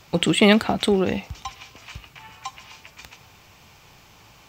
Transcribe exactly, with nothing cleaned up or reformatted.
我主线已经卡住了耶。